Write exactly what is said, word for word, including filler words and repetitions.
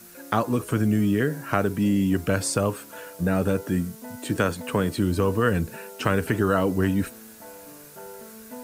outlook for the new year, how to be your best self now that the two thousand twenty-two is over, and trying to figure out where you